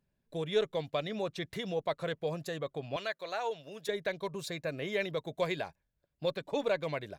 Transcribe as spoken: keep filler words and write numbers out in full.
Courier company ମୋ ଚିଠି ମୋ ପାଖରେ ପହଞ୍ଚାଇବାକୁ ମନା କଲା ଓ ମୁଁ ଯାଇ ତାଙ୍କଠୁ ସେଇଟା ନେଇ ଆଣିବାକୁ କହିଲା, ମୋତେ ଖୁବ୍ ରାଗ ମାଡ଼ିଲା।